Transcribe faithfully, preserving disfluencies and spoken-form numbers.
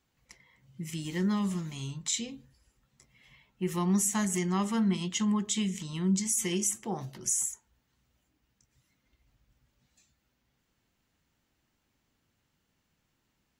Vira novamente e vamos fazer novamente um motivinho de seis pontos.